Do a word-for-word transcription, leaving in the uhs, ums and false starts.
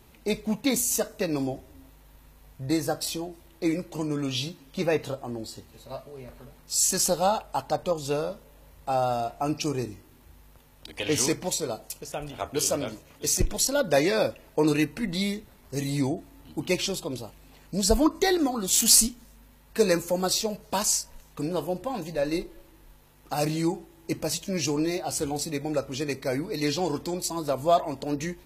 écoutez certainement des actions et une chronologie qui va être annoncée. Ce sera où et à quelle heure? Ce sera à quatorze heures à Anchoreri. Et c'est pour cela. Le samedi. Le samedi. Et c'est pour cela d'ailleurs, on aurait pu dire Rio ou quelque chose comme ça. Nous avons tellement le souci que l'information passe que nous n'avons pas envie d'aller à Rio et passer une journée à se lancer des bombes, à coucher des cailloux et les gens retournent sans avoir entendu